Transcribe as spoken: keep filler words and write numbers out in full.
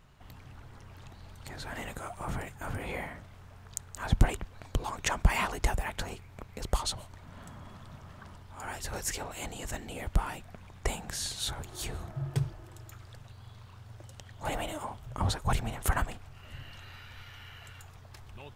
Guess I need to go over over here. That was a pretty long jump. I highly doubt that actually is possible. Alright, so let's kill any of the nearby things. So you. What do you mean? Oh, I was like, what do you mean in front of me?